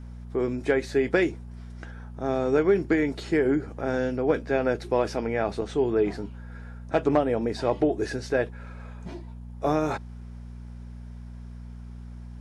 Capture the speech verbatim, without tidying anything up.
from J C B. Uh, they were in B and Q, and I went down there to buy something else. I saw these and had the money on me, so I bought this instead. Uh,